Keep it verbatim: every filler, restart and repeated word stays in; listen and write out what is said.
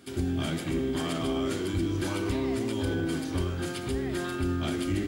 I keep my eyes wide open all the time. I keep